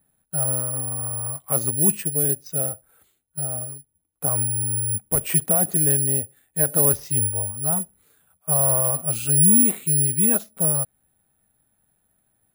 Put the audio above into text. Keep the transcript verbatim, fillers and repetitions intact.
а, озвучивается а, там почитателями этого символа, да. А жених и невеста